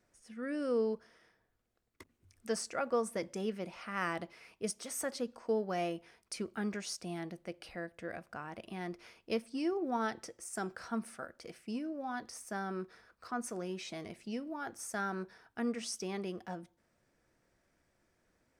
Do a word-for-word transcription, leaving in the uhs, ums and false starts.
through the struggles that David had is just such a cool way to understand the character of God. And if you want some comfort, if you want some consolation, if you want some understanding of